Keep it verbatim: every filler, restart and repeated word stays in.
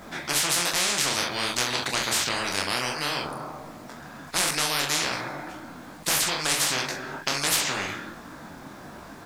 If there's an angel that wanted to look like a star to them, I don't know. I have no idea. That's what makes it a mystery.